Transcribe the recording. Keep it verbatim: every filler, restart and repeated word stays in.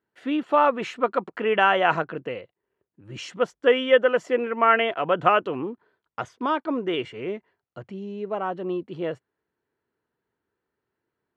FIFA विश्वकप् क्रीडायाः कृते विश्वस्तरीयदलस्य निर्माणे अवधातुम् अस्माकं देशे अतीव राजनीतिः अस्ति।